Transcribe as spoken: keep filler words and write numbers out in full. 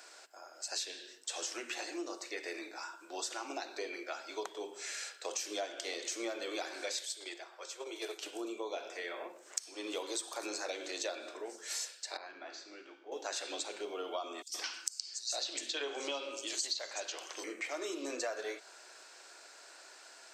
어, 사실 저주를 피하려면 어떻게 되는가, 무엇을 하면 안 되는가, 이것도 더 중요하게, 중요한 내용이 아닌가 싶습니다. 어찌 보면 이게 더 기본인 것 같아요. 우리는 여기에 속하는 사람이 되지 않도록 잘 말씀을 듣고 다시 한번 살펴보려고 합니다. 사십일 절에 보면 이렇게 시작하죠. 우편에 있는 자들에게